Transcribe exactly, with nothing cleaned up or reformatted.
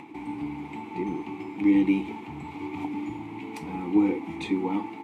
didn't really uh, work too well.